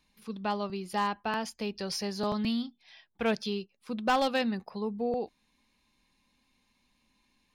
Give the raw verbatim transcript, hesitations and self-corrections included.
futbalový zápas tejto sezóny proti futbalovému klubu